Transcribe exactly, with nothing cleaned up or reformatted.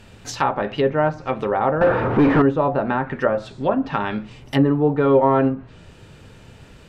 top I P address of the router, we can resolve that M A C address one time, and then we'll go on